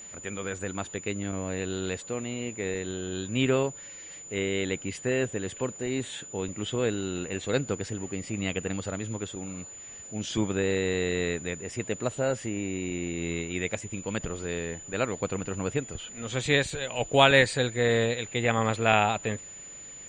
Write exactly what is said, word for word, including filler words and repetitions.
partiendo desde el más pequeño, el Stonic, el Niro, el X T, el Sportage o incluso el, el Sorento, que es el buque insignia que tenemos ahora mismo, que es un, un sub de, de, de siete plazas y, y de casi cinco metros de, de largo, cuatro metros novecientos. No sé si es o cuál es el que, el que llama más la atención.